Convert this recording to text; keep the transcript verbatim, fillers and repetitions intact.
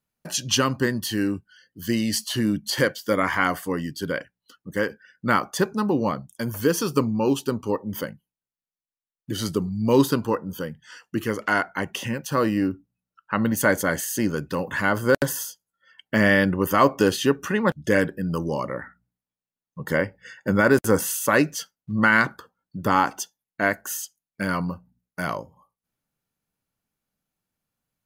Let's jump into these two tips that I have for you today. Okay. Now, tip number one, and this is the most important thing. This is the most important thing because I, I can't tell you how many sites I see that don't have this. And without this, you're pretty much dead in the water. Okay. And that is a sitemap dot X M L.